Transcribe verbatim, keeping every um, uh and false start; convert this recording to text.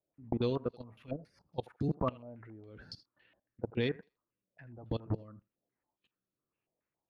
below the confluence of two permanent rivers, the Great and the Bulbourne.